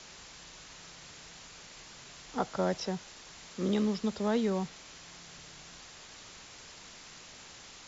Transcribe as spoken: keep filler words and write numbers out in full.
А катя мне нужно твое